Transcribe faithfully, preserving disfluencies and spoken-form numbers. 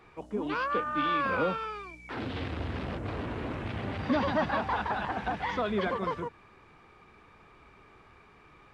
Che ustedino! Solida costruzione.